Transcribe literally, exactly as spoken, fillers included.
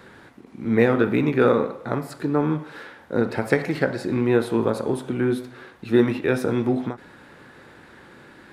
mehr oder weniger ernst genommen. Äh, tatsächlich hat es in mir so was ausgelöst, ich will mich erst an ein Buch machen.